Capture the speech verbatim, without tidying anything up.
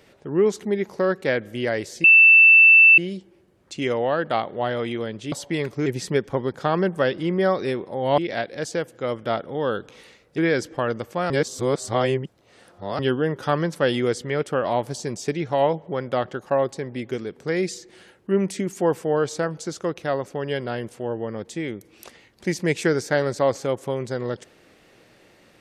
The Rules Committee clerk at vic tor dot young must be included. If you submit public comment via email, it will be at s f gov dot org. It is part of the file. On your written comments via U S mail to our office in City Hall, one Doctor Carlton B. Goodlett Place, room two forty-four, San Francisco, California, nine four one oh two. Please make sure to silence all cell phones and electronic